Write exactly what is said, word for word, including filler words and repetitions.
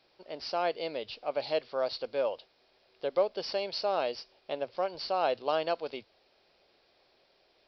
and side image of a head for us to build. They're both the same size, and the front and side line up with each other.